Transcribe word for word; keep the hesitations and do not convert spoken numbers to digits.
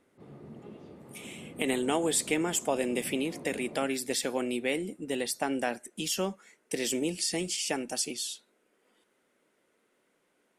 En el nou esquema es poden definir territoris de segon nivell de l'estàndard I S O tres mil cent seixanta-sis.